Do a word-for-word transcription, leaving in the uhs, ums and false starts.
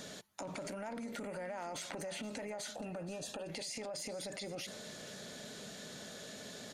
El patronat li atorgarà els poders notarials convenients per exercir les seves atribucions.